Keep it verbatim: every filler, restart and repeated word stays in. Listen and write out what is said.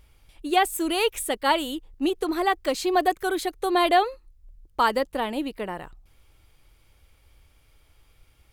या सुरेख सकाळी मी तुम्हाला कशी मदत करू शकतो, मॅडम? पादत्राणे विकणारा